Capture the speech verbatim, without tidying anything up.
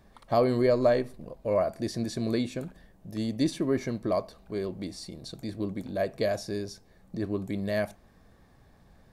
How in real life, or at least in the simulation, the distribution plot will be seen. So this will be light gases, this will be naphtha.